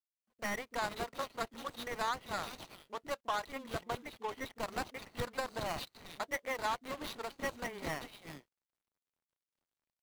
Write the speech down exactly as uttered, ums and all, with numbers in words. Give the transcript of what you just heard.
ਪੈਰੀ ਕਾਂਗਰ ਤੋਂ ਸੱਚਮੁੱਚ ਨਿਰਾਸ਼ ਹਾਂ। ਉੱਥੇ ਪਾਰਕਿੰਗ ਲੱਭਣ ਦੀ ਕੋਸ਼ਿਸ਼ ਕਰਨਾ ਇੱਕ ਸਿਰਦਰਦ ਹੈ ਅਤੇ ਇਹ ਰਾਤ ਨੂੰ ਵੀ ਸੁਰੱਖਿਅਤ ਨਹੀਂ ਹੈ।